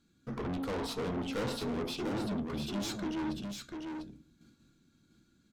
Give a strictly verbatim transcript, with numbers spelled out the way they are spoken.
проникал своим участием во все уровни политической жизни.